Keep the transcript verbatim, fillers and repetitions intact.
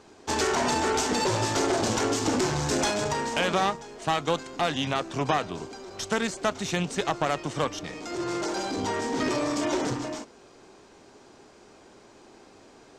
Ewa, fagot, Alina, trubadur. czterysta tysięcy aparatów rocznie.